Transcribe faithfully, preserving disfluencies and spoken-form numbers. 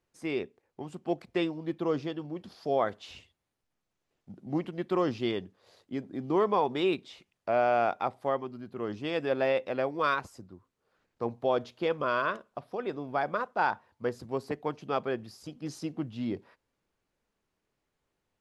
ser, vamos supor que tem um nitrogênio muito forte, muito nitrogênio, e, e normalmente a, a forma do nitrogênio ela é, ela é um ácido, então pode queimar a folha, não vai matar, mas se você continuar, por exemplo, de cinco em cinco dias